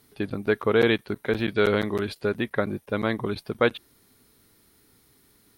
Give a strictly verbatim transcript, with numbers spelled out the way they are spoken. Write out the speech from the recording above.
Paketid on dekoreeritud käsitööhõnguliste tikandite ja mänguliste badžidega.